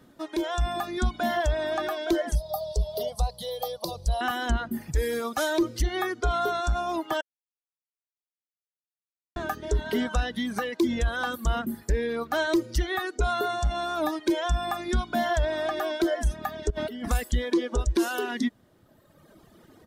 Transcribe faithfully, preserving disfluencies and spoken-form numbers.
E o mês que vai querer voltar, eu não te dou uma que vai dizer que ama, eu não te dou nem o mês que vai querer voltar de